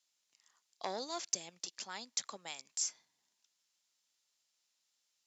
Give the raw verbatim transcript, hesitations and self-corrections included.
All of them declined to comment.